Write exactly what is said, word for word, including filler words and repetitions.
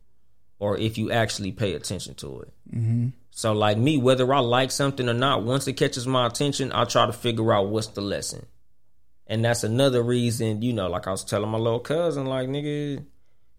or if you actually pay attention to it. Mm-hmm. So like me, whether I like something or not, once it catches my attention, I try to figure out what's the lesson. And that's another reason, you know, like I was telling my little cousin, like, nigga,